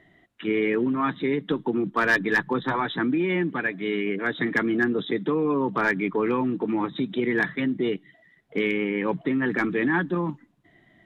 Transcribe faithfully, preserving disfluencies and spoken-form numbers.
que uno hace esto como para que las cosas vayan bien, para que vayan caminándose todo, para que Colón, como así quiere la gente, eh, obtenga el campeonato.